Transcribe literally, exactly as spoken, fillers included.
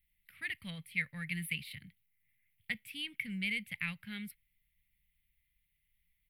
critical to your organization. A team committed to outcomes